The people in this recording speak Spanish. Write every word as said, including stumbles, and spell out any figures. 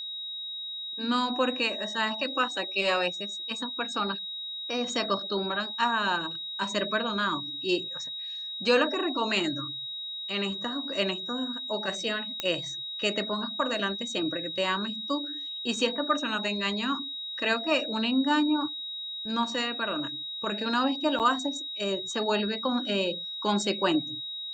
No, porque, ¿sabes qué pasa? Que a veces esas personas eh, se acostumbran a, a ser perdonados. Y, o sea, yo lo que recomiendo en estas, oc- en estas ocasiones es que te pongas por delante siempre, que te ames tú. Y si esta persona te engañó, creo que un engaño no se debe perdonar, porque una vez que lo haces, eh, se vuelve con- eh, consecuente.